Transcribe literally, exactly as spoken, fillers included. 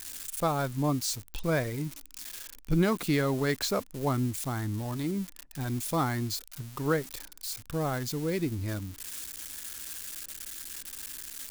five months of play, Pinocchio wakes up one fine morning and finds a great surprise awaiting him.